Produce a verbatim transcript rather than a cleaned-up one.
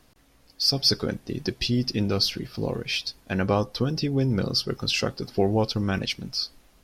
Subsequently the peat industry flourished, and about twenty windmills were constructed for water management.